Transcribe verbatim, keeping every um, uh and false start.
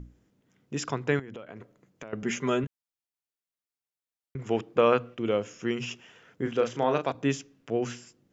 This contend with the establishment voter to the fringe, with the smaller parties both